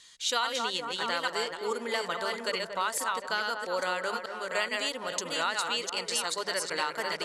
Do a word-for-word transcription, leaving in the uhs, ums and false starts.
ஷாலினியின் அதாவது ஊர்மிளா மடோன்கரின் பாசத்துக்காக போராடும் ரன்வீர் மற்றும் ராஜ்வீர் என்ற சகோதரர்களாக நடிக்கிறார்.